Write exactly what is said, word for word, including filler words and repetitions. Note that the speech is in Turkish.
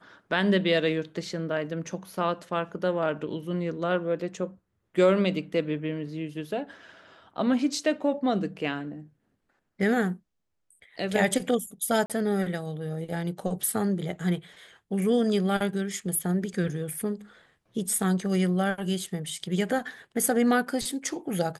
Ben de bir ara yurt dışındaydım. Çok saat farkı da vardı. Uzun yıllar böyle çok görmedik de birbirimizi yüz yüze. Ama hiç de kopmadık yani. Değil mi? Evet. Gerçek dostluk zaten öyle oluyor. Yani kopsan bile hani uzun yıllar görüşmesen bir görüyorsun. Hiç sanki o yıllar geçmemiş gibi. Ya da mesela benim arkadaşım çok uzak.